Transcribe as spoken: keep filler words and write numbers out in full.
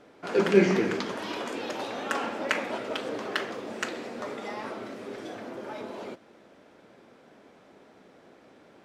Admission.